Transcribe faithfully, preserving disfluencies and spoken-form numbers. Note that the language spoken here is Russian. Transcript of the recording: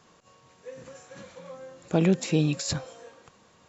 полет феникса